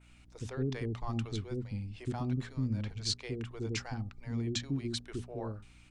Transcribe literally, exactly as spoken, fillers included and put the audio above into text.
The third day Pont was with me, he found a coon that had escaped with a trap nearly two weeks before.